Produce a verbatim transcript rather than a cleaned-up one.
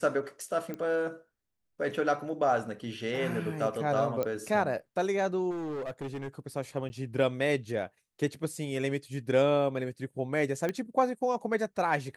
saber o que, que você tá afim pra, pra gente olhar como base, né? Que gênero, Ai, tal, tal, tal, uma caramba. coisa assim. Cara, tá ligado aquele gênero que o pessoal chama de dramédia? Que é tipo assim, elemento de drama, elemento de comédia, sabe? Tipo quase com uma comédia trágica.